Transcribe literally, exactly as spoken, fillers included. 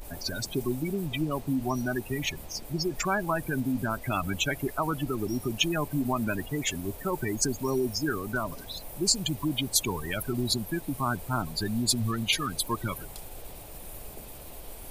access to the leading G L P one medications. Visit try life M D dot com and check your eligibility for G L P one medication with copays as low as zero dollars. Listen to Bridget's story after losing fifty-five pounds and using her insurance for coverage.